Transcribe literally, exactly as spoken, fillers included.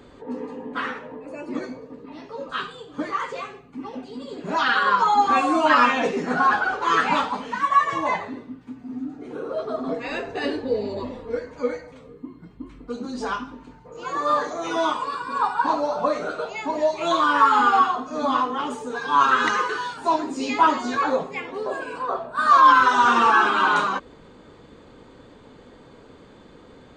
我上去。攻击力加强，攻击力。啊！很弱哎！来来来来！还会喷火！哎哎！蹲蹲啥？碰我！会碰我！啊！啊！我要死了！啊！终极暴击！啊！